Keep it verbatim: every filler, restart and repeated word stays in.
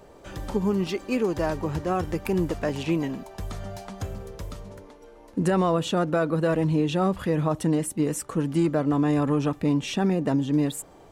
كهنج إيرو دا جهدار دكند بجرينن دما و شاد با گهدارن هیجاب خیر هاتن اس بی اس کردی برنامه روژا پنج شمه دمجمیر